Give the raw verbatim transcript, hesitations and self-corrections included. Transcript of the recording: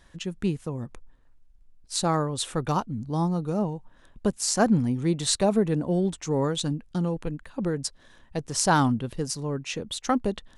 of Beethorpe. Sorrows forgotten long ago, but suddenly rediscovered in old drawers and unopened cupboards at the sound of his lordship's trumpet,